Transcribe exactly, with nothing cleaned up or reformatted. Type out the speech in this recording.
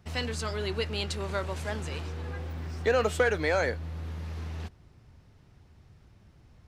Offenders don't really whip me into a verbal frenzy. You're not afraid of me, are you?